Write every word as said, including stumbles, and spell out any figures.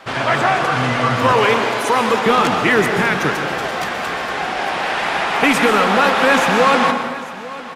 Throwing from the gun, here's Patrick. He's going to let this one